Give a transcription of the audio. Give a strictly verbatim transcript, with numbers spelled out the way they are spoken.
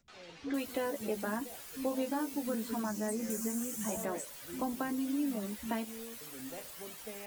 Twitter एबा बबेबा गुबुन समाजारि बिजोंनि साइटआव कम्पानिनि मुं टाइप